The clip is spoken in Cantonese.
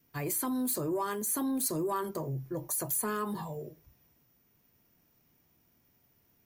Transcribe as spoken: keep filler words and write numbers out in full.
喺深水灣深水灣道六十三號